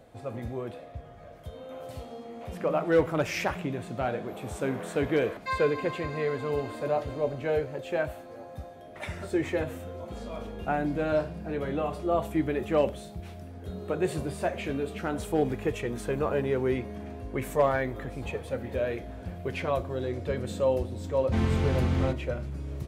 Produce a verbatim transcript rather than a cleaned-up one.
It's lovely wood. It's got that real kind of shackiness about it, which is so, so good. So the kitchen here is all set up with Rob and Joe, head chef, sous chef, and uh, anyway, last, last few minute jobs. But this is the section that's transformed the kitchen. So not only are we, we frying, cooking chips every day, we're char grilling Dover soles and scallops and squid on the plancha.